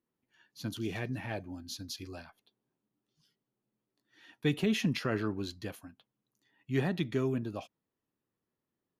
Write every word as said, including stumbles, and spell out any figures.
since we hadn't had one since he left. Vacation Treasure was different. You had to go into the